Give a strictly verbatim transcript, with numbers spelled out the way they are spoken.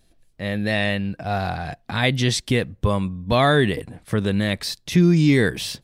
And then uh, I just get bombarded for the next two years